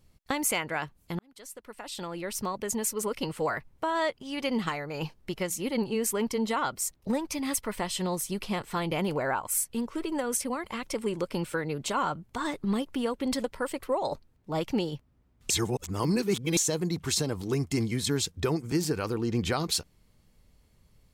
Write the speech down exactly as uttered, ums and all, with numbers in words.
I'm Sandra, and I'm just the professional your small business was looking for. But you didn't hire me because you didn't use LinkedIn Jobs. LinkedIn has professionals you can't find anywhere else, including those who aren't actively looking for a new job, but might be open to the perfect role, like me. seventy percent of LinkedIn users don't visit other leading job sites.